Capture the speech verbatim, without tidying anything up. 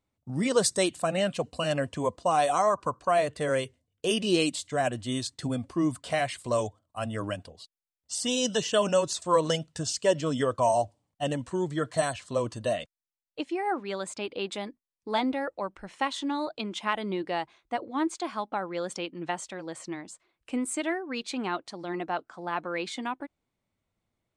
real estate financial planner to apply our proprietary eighty-eight strategies to improve cash flow on your rentals. See the show notes for a link to schedule your call and improve your cash flow today. If you're a real estate agent, lender, or professional in Chattanooga that wants to help our real estate investor listeners, consider reaching out to learn about collaboration opportunities.